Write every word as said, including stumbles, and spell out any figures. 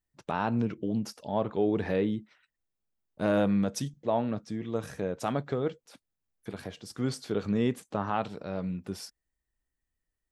die Berner und die Aargauer haben ähm, eine Zeit lang natürlich äh, zusammengehört. Vielleicht hast du das gewusst, vielleicht nicht. Daher ähm, das